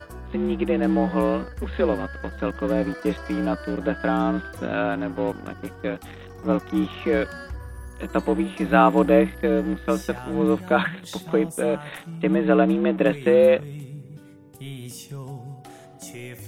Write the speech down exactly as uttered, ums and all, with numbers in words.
si nikdy nemohl usilovat o celkové vítězství na Tour de France nebo na těch velkých etapových závodech. Musel se v úvozovkách spokojit s těmi zelenými dresy.